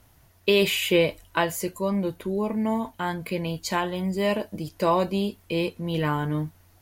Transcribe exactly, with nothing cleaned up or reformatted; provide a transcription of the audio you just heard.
Esce al secondo turno anche nei challenger di Todi e Milano.